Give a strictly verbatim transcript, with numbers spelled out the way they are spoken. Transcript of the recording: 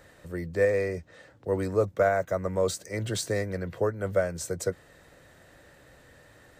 every day, where we look back on the most interesting and important events that took